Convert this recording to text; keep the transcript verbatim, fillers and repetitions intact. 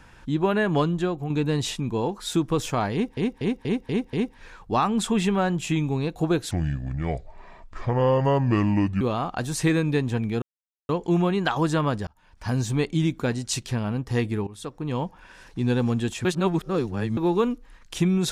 이번에 먼저 공개된 신곡 슈퍼스트라이 왕소심한 주인공의 고백송이군요. 편안한 멜로디와 아주 세련된 전개로 음원이 나오자마자 단숨에 일 위까지 직행하는 대기록을 썼군요. 이 노래 먼저 출연한 곡은 김